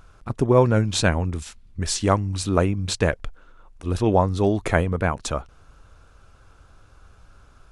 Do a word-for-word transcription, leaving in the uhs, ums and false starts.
At the well-known sound of Miss Young's lame step, the little ones all came about her.